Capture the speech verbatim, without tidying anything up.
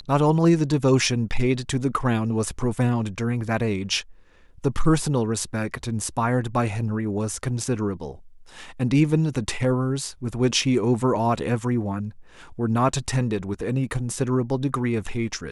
Not only the devotion paid to the crown was profound during that age, the personal respect inspired by Henry was considerable, and even the terrors with which he overawed everyone were not attended with any considerable degree of hatred.